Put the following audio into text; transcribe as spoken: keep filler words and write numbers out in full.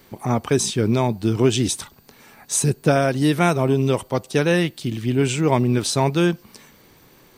impressionnant de registre. C'est à Liévin, dans le Nord-Pas-de-Calais, qu'il vit le jour en mille neuf cent deux.